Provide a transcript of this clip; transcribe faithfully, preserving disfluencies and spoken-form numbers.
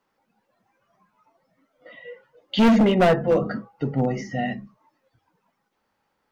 "Give me my book," the boy said.